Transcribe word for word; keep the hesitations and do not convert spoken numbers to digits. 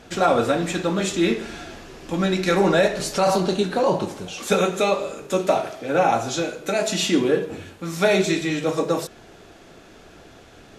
Myślałem, zanim się domyśli, pomyli kierunek... Stracą te kilka lotów też. To, to, to tak, raz, że traci siły, wejdzie gdzieś do hodowcy.